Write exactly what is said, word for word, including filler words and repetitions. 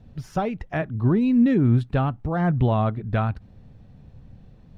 site at green news dot brad blog dot com.